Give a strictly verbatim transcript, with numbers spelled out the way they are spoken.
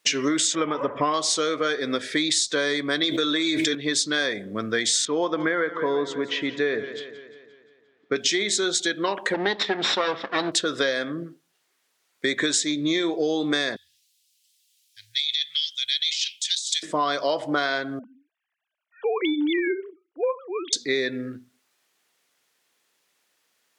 Jerusalem at the Passover in the feast day, many believed in his name when they saw the miracles which he did. But Jesus did not commit himself unto them, because he knew all men, and needed not that any should testify of man, for he knew what was in